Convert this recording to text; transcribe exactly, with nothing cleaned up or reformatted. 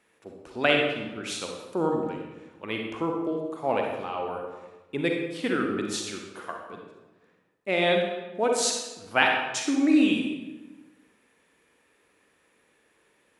for planting herself firmly on a purple cauliflower in the Kidderminster carpet. And what's that to me?